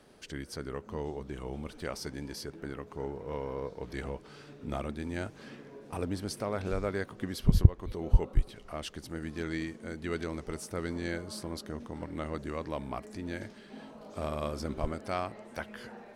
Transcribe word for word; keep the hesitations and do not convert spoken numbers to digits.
štyridsať rokov od jeho úmrtia a sedemdesiatpäť rokov od jeho narodenia. Ale my sme stále hľadali ako keby spôsob, ako to uchopiť. Až keď sme videli divadelné predstavenie Slovenského komorného divadla v Martine, Zem pamätá, tak